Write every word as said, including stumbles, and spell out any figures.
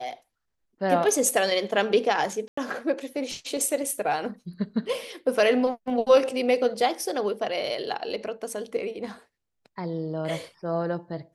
Eh, che Però poi sei strano in entrambi i casi, però come preferisci essere strano? Vuoi fare il moonwalk di Michael Jackson o vuoi fare la leprotta salterina? allora, solo per